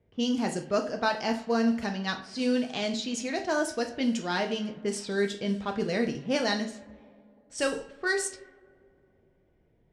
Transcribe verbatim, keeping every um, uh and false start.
King has a book about F one coming out soon, and she's here to tell us what's been driving this surge in popularity. Hey, Alanis. So first,